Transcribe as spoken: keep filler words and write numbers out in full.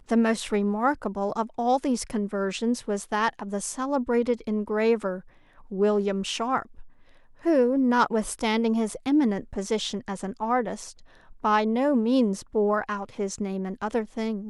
The most remarkable of all these conversions was that of the celebrated engraver William Sharp, who, notwithstanding his eminent position as an artist, by no means bore out his name in other things.